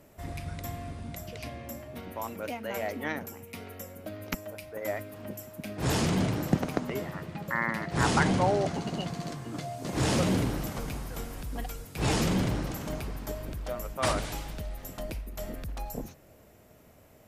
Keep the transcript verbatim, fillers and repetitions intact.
Con birthday rồi nhá. Birthday rồi. À, à tăng cô. Cho nó thôi.